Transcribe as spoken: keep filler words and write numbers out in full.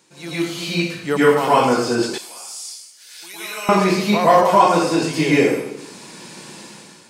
you keep your, your promises to us. We don't always keep our promises to you.